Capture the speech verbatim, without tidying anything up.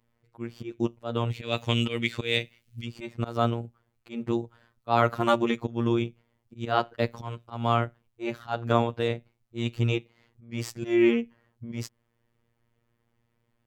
কৃষি উৎপাদন সেৱা খণ্ডৰ বিষয়ে বিশেষ নাজানো, কিন্তু কাৰখানা বুলি ক'বলৈ ইয়াত এখন আমাৰ এই সাত গাঁৱতে এইখিনিত বিছলেৰিৰ বিছ